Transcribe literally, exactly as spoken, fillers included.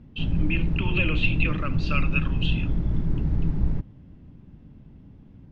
En virtud de los sitios Ramsar de Rusia.